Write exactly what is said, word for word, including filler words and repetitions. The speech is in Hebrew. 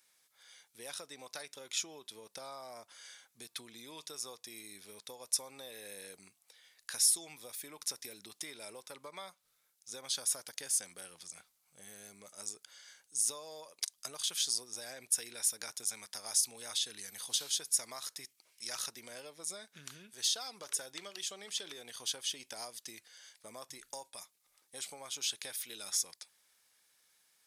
ויחד עם אותה התרגשות ואותה בתוליות הזאת ואותו רצון אה, קסום ואפילו קצת ילדותי לעלות על במה, זה מה שעשה את הקסם בערב הזה. אה, אז זו, אני לא חושב שזה היה אמצעי להשגת איזו מטרה סמויה שלי, אני חושב שצמחתי יחד עם הערב הזה, mm-hmm. ושם בצעדים הראשונים שלי אני חושב שהתאהבתי ואמרתי, אופה, יש פה משהו שכיף לי לעשות.